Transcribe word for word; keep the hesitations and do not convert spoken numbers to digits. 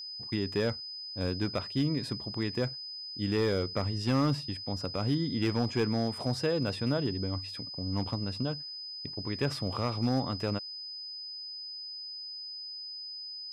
propriétaire euh, de parking. Ce propriétaire, il est euh, parisien, si je pense à Paris. Il est éventuellement français, national. Il y a des bailleurs qui sont, qui ont une empreinte nationale. Les propriétaires sont rarement internationaux.